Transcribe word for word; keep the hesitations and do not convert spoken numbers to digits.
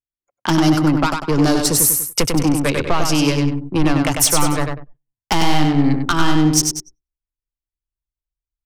and then coming back you'll notice different things about your body and, you know, get stronger. Um, and